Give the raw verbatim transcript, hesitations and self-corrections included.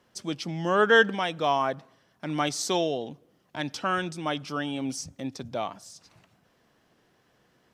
which murdered my God and my soul and turned my dreams into dust.